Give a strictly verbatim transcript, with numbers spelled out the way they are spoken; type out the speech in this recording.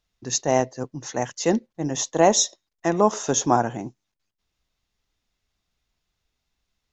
de stêd te ûntflechtsjen binne stress en loftfersmoarging.